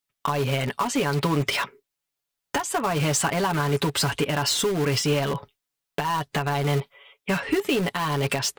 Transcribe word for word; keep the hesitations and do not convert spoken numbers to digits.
Aiheen asiantuntija. Tässä vaiheessa elämääni tupsahti eräs suuri sielu, päättäväinen ja hyvin äänekäs